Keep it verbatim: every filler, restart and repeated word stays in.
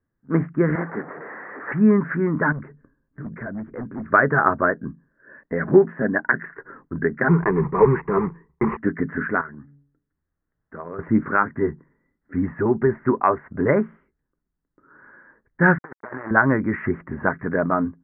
Mich gerettet. Vielen, vielen Dank. Nun kann ich endlich weiterarbeiten. Er hob seine Axt und begann, einen Baumstamm in Stücke zu schlagen. Dorothy fragte, »Wieso bist du aus Blech?« »Das ist eine lange Geschichte«, sagte der Mann.